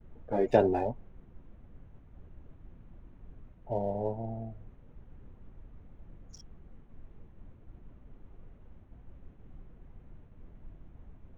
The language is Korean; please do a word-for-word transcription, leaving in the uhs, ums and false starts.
알지 않나요? 어.